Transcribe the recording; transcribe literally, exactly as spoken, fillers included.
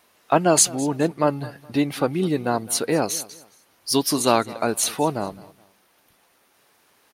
Anderswo nennt man den Familiennamen zuerst, sozusagen als Vornamen.